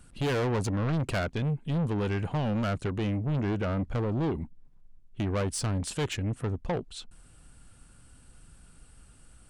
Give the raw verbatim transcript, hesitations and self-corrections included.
Here was a Marine captain invalided home after being wounded on Peleliu. He writes science fiction for the pulps.